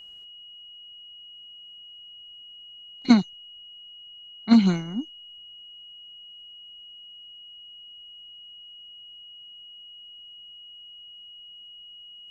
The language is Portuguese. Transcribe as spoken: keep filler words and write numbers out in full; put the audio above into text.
Hum, uhum.